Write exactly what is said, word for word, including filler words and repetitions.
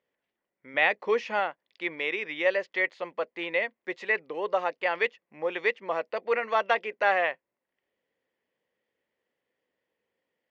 ਮੈਂ ਖੁਸ਼ ਹਾਂ ਕਿ ਮੇਰੀ ਰੀਅਲ ਅਸਟੇਟ ਸੰਪੱਤੀ ਨੇ ਪਿਛਲੇ ਦੋ ਦਹਾਕਿਆਂ ਵਿੱਚ ਮੁੱਲ ਵਿੱਚ ਮਹੱਤਵਪੂਰਨ ਵਾਧਾ ਕੀਤਾ ਹੈ।